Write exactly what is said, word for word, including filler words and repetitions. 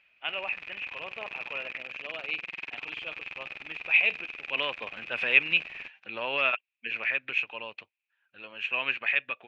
انا لو واحد اداني شوكولاته هاكلها، لكن مش اللي هو ايه انا كل شويه اكل شوكولاته. مش بحب الشوكولاته، انت فاهمني؟ اللي هو مش بحب الشوكولاته، اللي هو مش اللي هو مش بحب اكل.